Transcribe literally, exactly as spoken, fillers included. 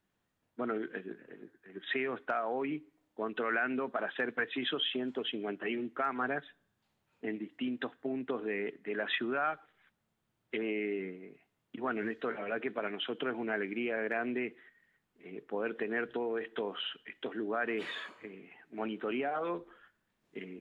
Bueno, el, el, el C E O está hoy controlando, para ser precisos, ciento cincuenta y una cámaras en distintos puntos de, de la ciudad. Eh, y bueno, en esto la verdad que para nosotros es una alegría grande eh, poder tener todos estos, estos lugares eh, monitoreados. Eh,